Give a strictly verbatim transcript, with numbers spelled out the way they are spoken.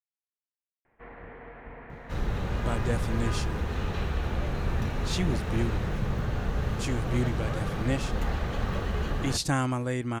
By definition, she was beauty. She was beauty by definition. Each time I laid my